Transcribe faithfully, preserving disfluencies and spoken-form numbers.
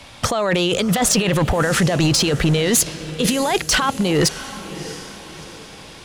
Clarity, investigative reporter for W T O P News. If you like top news,